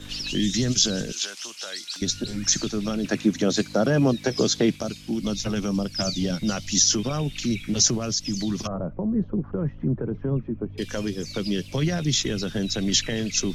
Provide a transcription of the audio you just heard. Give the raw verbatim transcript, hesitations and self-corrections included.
Wiem, że, że tutaj jest przygotowywany taki wniosek na remont tego skateparku nad Zalewem Arkadia, napis Suwałki na suwalskich bulwarach. Pomysłów dość interesujących, to ciekawych, jak pewnie pojawi się. Ja zachęcam mieszkańców